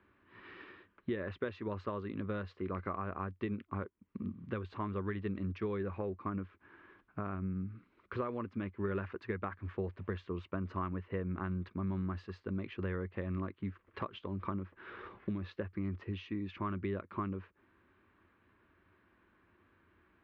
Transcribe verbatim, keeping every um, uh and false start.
yeah, especially whilst I was at university, like I, I didn't, I, there was times I really didn't enjoy the whole kind of, um, because I wanted to make a real effort to go back and forth to Bristol to spend time with him and my mum and my sister, make sure they were okay. And like you've touched on, kind of almost stepping into his shoes, trying to be that kind of